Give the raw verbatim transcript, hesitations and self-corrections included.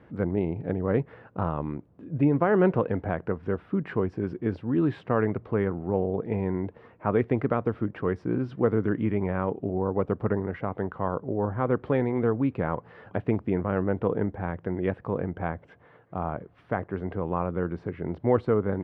than me anyway, um, the environmental impact of their food choices is really starting to play a role in how they think about their food choices, whether they're eating out or what they're putting in their shopping cart or how they're planning their week out. I think the environmental impact and the ethical impact uh, factors into a lot of their decisions, more so than